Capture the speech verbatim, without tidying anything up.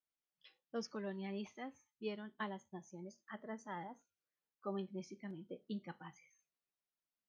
Los colonialistas vieron a las naciones atrasadas como intrínsecamente incapaces.